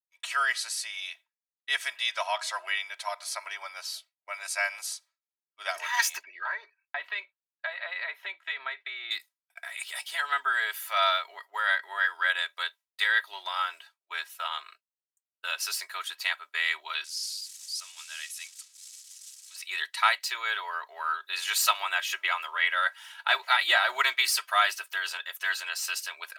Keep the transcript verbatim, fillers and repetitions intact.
curious to see if indeed the Hawks are waiting to talk to somebody when this when this ends. Who that it would has be. to be, right? I think I, I, I think they might be. I, I can't remember if uh, where I, where I read it, but Derek Lalonde with um, the assistant coach at Tampa Bay was someone that I think was either tied to it or, or is just someone that should be on the radar. I, I yeah, I wouldn't be surprised if there's an if there's an assistant with